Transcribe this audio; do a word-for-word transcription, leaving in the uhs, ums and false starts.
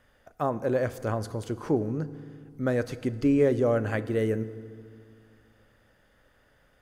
an, eller efterhandskonstruktion. Men jag tycker det gör den här grejen